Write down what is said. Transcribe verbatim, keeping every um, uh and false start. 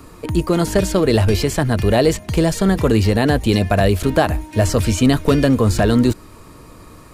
y conocer sobre las bellezas naturales que la zona cordillerana tiene para disfrutar. Las oficinas cuentan con salón de